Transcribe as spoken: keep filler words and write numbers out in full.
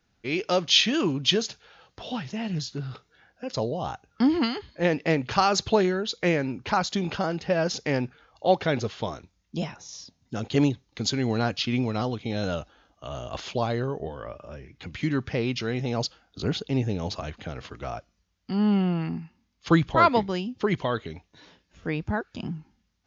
of Chew. Just, boy, that is the, that's a lot. Mm-hmm. And and cosplayers and costume contests and all kinds of fun. Yes. Now, Kimmy, considering we're not cheating, we're not looking at a a flyer or a, a computer page or anything else. Is there anything else I've kind of forgot? Mm. Free parking. Probably. Free parking. Free parking.